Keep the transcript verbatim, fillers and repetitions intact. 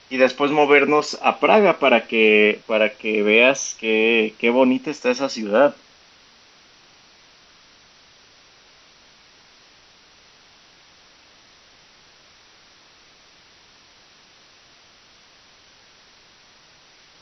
y después movernos a Praga para que, para que veas qué, qué bonita está esa ciudad.